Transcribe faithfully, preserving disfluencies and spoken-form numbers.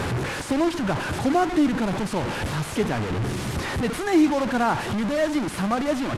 その人が困っているからこそ助けてあげる。で、常日頃からユダヤ人、サマリア人は